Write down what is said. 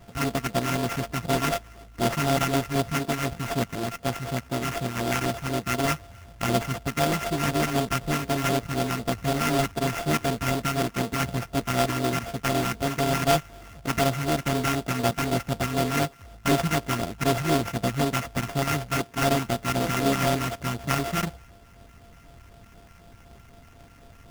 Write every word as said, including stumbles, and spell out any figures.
Burada kita menguasai sesuatu. Biasanya adalah sesuatu yang sesuatu. Pasti satu usaha yang sesuatu. A los hospitales primeros la paciente y la experimentación de la presión controlada del complejo hospitalario universitario de Ponte Vedra y para seguir también combatiendo esta pandemia, dice que tres mil setecientas personas de cuarenta a cuarenta y uno años con cáncer